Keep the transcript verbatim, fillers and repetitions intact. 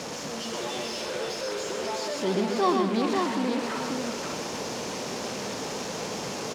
Little bit of